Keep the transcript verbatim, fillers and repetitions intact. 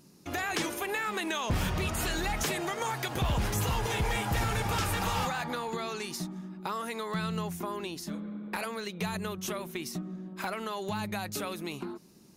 Value phenomenal, beat selection remarkable, slowing me down impossible. I don't rock no rollies, I don't hang around no phonies. I don't really got no trophies, I don't know why God chose me.